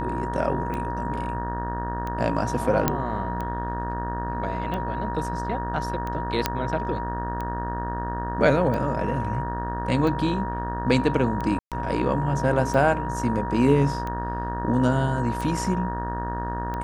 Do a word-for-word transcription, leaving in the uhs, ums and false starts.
y estaba aburrido también. Además se fue la luz. Ah, bueno, bueno, entonces ya acepto. ¿Quieres comenzar tú? Bueno, bueno, dale, dale. Tengo aquí veinte preguntitas. Ahí vamos a hacer al azar. Si me pides una difícil,